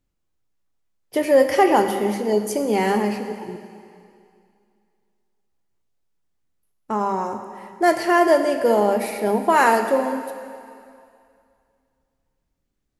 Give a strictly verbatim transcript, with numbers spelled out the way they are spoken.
就是看上去是青年还是啊？那他的那个神话中